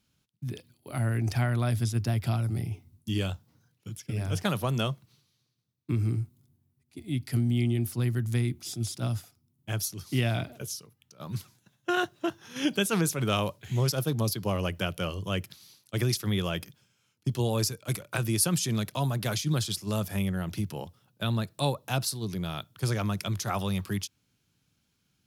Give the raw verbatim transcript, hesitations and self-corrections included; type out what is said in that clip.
th- our entire life is a dichotomy. Yeah. That's kind of, yeah. that's kind of fun though. Mm-hmm. Communion flavored vapes and stuff. Absolutely. Yeah. That's so dumb. That stuff is funny though. Most, I think most people are like that though. Like, like at least for me, like people always like have the assumption like, oh my gosh, you must just love hanging around people. And I'm like, oh, absolutely not. Cause like, I'm like, I'm traveling and preaching.